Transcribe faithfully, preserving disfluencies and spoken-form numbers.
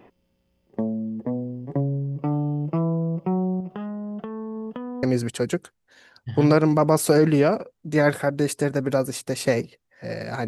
Temiz bir çocuk. Aha. Bunların babası ölüyor. Diğer kardeşleri de biraz işte şey e, hani